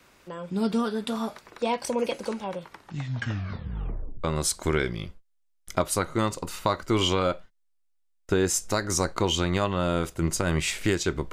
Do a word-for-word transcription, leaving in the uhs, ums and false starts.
Now. No, don't, no, don't. Yeah, because I want to get the gunpowder. Pana skórymi. Abstrahując od faktu, że to jest tak zakorzenione w tym całym świecie po